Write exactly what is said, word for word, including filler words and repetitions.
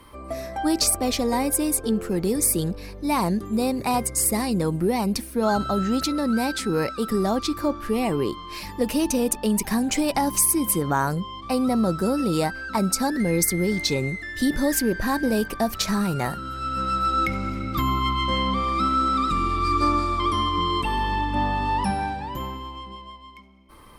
which specializes in producing lamb named as Sino brand from original natural ecological prairie, located in the country of Sizhiwang, in the Mongolia Autonomous Region, People's Republic of China.